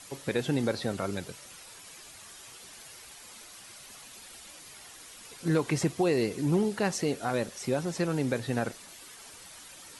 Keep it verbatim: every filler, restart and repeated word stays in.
Pero es una inversión realmente. Lo que se puede, nunca se... A ver, si vas a hacer una inversión